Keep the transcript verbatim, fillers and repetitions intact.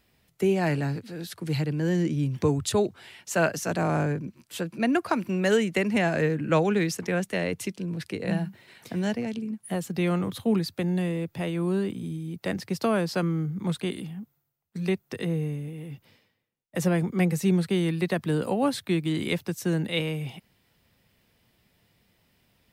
der, eller skulle vi have det med i en bog to? Så, så der, så, men nu kom den med i den her øh, lovløse, og det er også der, titlen måske er, er med af det, Line. Altså, det er jo en utrolig spændende periode i dansk historie, som måske lidt... Øh, altså, man, man kan sige, måske lidt er blevet overskygget i eftertiden af